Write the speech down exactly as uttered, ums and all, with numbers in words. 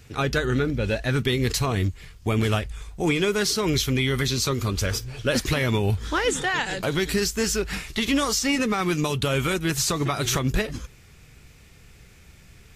I don't remember there ever being a time when we're like, oh, you know those songs from the Eurovision Song Contest? Let's play them all. Why is that? Uh, because there's a... Did you not see The Man with Moldova with a song about a trumpet?